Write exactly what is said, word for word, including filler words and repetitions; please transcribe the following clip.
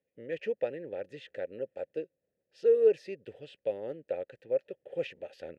مےٚ چھُ پنٕنۍ ورزش کرنہٕ پتہٕ سٲرسٕے دۄہس پان طاقتور تہٕ خۄش باسان۔